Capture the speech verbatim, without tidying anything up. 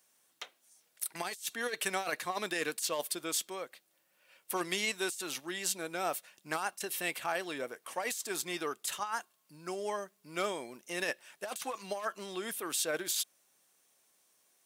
My spirit cannot accommodate itself to this book. For me, this is reason enough not to think highly of it. Christ is neither taught nor known in it. That's what Martin Luther said, who